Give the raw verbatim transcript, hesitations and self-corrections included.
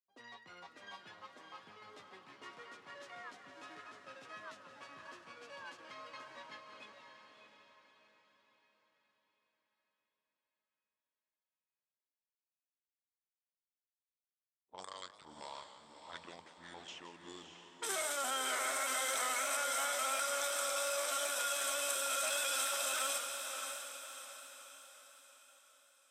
Well, I like to rock. I don't feel so good.